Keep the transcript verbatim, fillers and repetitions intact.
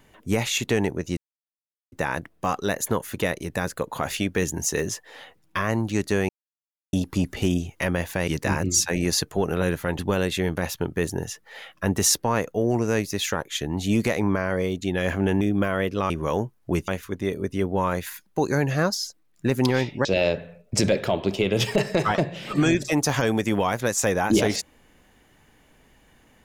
Yes, you're doing it with your dad, but let's not forget your dad's got quite a few businesses and you're doing E P P, M F A, your dad, mm-hmm. so you're supporting a load of friends as well as your investment business. And despite all of those distractions, you getting married, you know, having a new married life role with life with your with your wife, bought your own house, live in your own. It's, uh, it's a bit complicated. Right. Moved into home with your wife. Let's say that. Yes. So